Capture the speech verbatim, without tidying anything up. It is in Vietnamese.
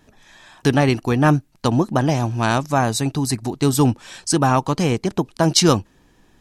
Từ nay đến cuối năm, tổng mức bán lẻ hàng hóa và doanh thu dịch vụ tiêu dùng dự báo có thể tiếp tục tăng trưởng.